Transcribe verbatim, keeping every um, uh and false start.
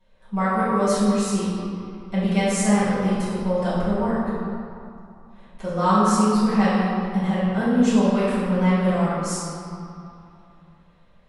Margaret rose from her seat and began silently to fold up her work. The long seams were heavy and had an unusual weight from her languid arms.